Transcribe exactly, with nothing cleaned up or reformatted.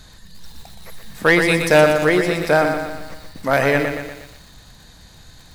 Freezing temp, freezing temp. Right here.